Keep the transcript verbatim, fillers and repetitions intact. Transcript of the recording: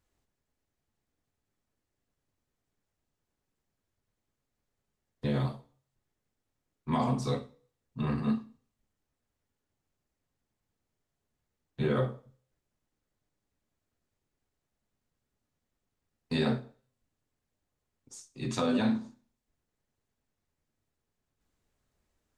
Ja, machen sie. Mhm. Ja, ja. Italien.